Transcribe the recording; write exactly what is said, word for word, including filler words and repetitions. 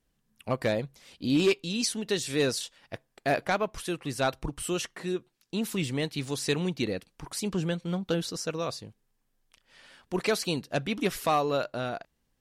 Ok? E, e isso muitas vezes acaba por ser utilizado por pessoas que, infelizmente, e vou ser muito direto, porque simplesmente não têm o sacerdócio. Porque é o seguinte, a Bíblia fala uh,